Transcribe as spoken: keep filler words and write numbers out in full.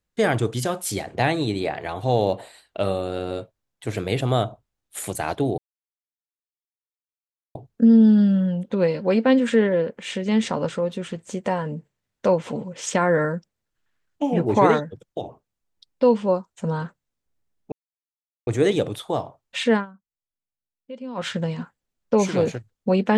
这样就比较简单一点，然后呃，就是没什么复杂度。嗯，对，我一般就是时间少的时候，就是鸡蛋、豆腐、虾仁儿一哎，我觉得也块儿。不错，豆腐怎么？我觉得也不错哦。是啊，也挺好吃的呀。豆腐是的，是的。我一般。